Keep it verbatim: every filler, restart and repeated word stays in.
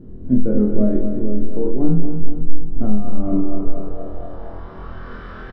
instead of like a short one. Uh,